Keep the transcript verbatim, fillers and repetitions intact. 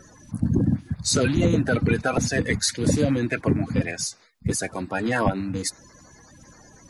Solía interpretarse exclusivamente por mujeres, que se acompañaban de